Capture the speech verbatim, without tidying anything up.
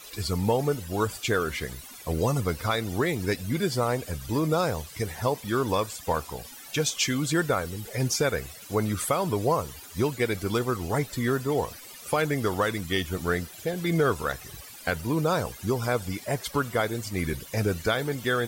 is a moment worth cherishing. A one-of-a-kind ring that you design at Blue Nile can help your love sparkle. Just choose your diamond and setting. When you found the one, you'll get it delivered right to your door. Finding the right engagement ring can be nerve-wracking. At Blue Nile, you'll have the expert guidance needed and a diamond guarantee